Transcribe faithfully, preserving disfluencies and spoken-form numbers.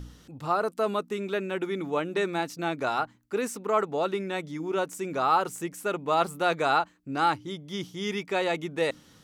ಭಾರತ ಮತ್ ಇಂಗ್ಲೆಂಡ್ ನಡುವಿನ್ one day ಮ್ಯಾಚ್ನಾಗ Chris broad ಬೌಲಿಂಗ್ನ್ಯಾಗ್ Yuvraj Singh R sixer ಬಾರ್ಸ್ದಾಗ ನಾ ಹಿಗ್ಗಿ ಹೀರಿಕಾಯ್ ಆಗಿದ್ದೆ.